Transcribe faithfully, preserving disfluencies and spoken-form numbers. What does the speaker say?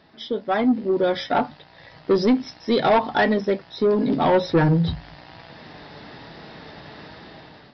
Weinbruderschaft besitzt sie auch eine Sektion im Ausland.